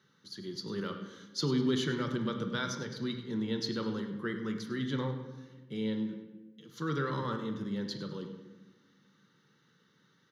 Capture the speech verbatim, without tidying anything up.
C D Toledo. So we wish her nothing but the best next week in the N C double A Great Lakes Regional and further on into the N C double A